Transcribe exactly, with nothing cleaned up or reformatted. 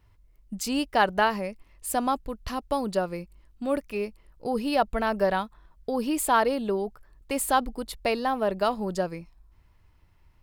ਜੀਅ ਕਰਦਾ ਹੈ ਸਮਾਂ ਪੁੱਠਾ ਭਉਂ ਜਾਵੇ, ਮੁੜ ਕੇ ਉਹੀ ਆਪਣਾ ਗਰਾਂ, ਉਹੀ ਸਾਰੇ ਲੋਕ ਤੇ ਸਭ ਕੁੱਝ ਪਹਿਲਾਂ ਵਰਗਾ ਹੋ ਜਾਵੇ.